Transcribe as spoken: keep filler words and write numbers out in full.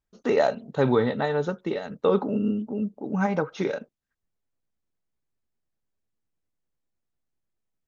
Tiện, thời buổi hiện nay nó rất tiện, tôi cũng cũng cũng hay đọc truyện.